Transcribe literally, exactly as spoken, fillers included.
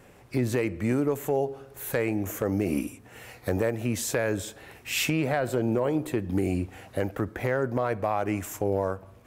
is a beautiful thing for me. And then he says, she has anointed me and prepared my body for